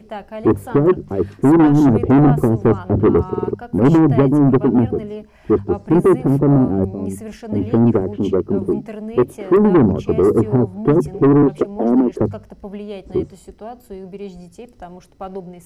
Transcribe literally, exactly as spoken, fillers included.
Александр спрашивает вас, Иван, как вы считаете, правомерно ли призыв несовершеннолетних в интернете к участию в митингах? Вообще можно ли как-то повлиять на эту ситуацию и уберечь детей, потому что подобные